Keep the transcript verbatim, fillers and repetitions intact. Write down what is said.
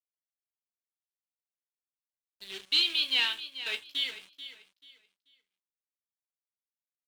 Люби меня таким.